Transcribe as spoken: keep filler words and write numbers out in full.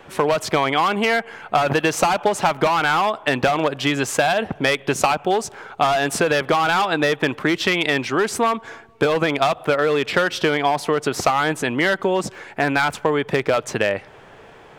for what's going on here. Uh, the disciples have gone out and done what Jesus said, make disciples. Uh, and so they've gone out and they've been preaching in Jerusalem, building up the early church, doing all sorts of signs and miracles. And that's where we pick up today.